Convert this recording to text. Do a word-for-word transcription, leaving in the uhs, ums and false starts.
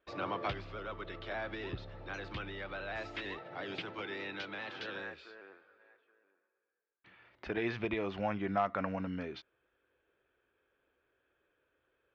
Now my pockets filled up with the cabbage. Now this money everlasting. I used to put it in a mattress. Today's video is one you're not going to want to miss.